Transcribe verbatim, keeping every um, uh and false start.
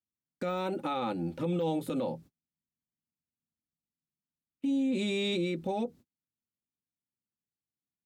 การอ่านทำนองสนอพี่พบ